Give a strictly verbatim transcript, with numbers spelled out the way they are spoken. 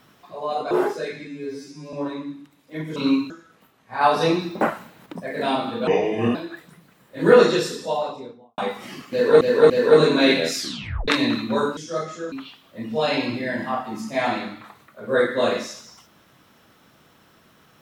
a lot about safety this morning, infrastructure, housing, economic development, and really just the quality of life that really, that really, that really makes in work structure and playing here in Hopkins County a great place.